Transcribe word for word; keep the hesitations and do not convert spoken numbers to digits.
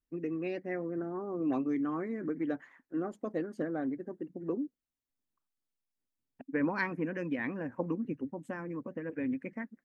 Đừng nghe theo nó mọi người nói, bởi vì là nó có thể nó sẽ là những cái thông tin không đúng. Về món ăn thì nó đơn giản là không đúng thì cũng không sao, nhưng mà có thể là về những cái khác